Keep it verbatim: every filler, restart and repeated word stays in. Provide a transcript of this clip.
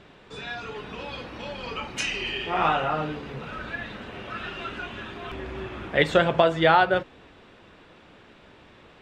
Caralho. É isso aí, rapaziada.